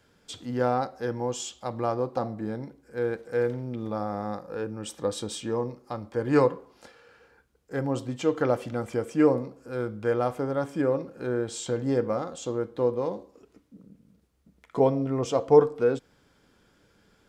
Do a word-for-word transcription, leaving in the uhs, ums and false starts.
Ya hemos hablado también eh, en, la, en nuestra sesión anterior. Hemos dicho que la financiación eh, de la federación eh, se lleva sobre todo con los aportes